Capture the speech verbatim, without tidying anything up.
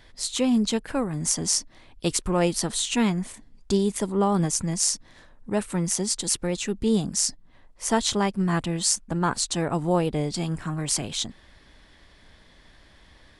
strange occurrences, exploits of strength, deeds of lawlessness, references to spiritual beings. Such like matters the master avoided in conversation.